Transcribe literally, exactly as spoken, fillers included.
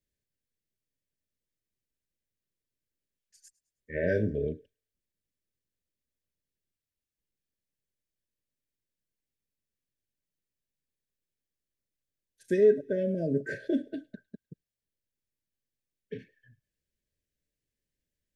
É louco. Você tá maluco.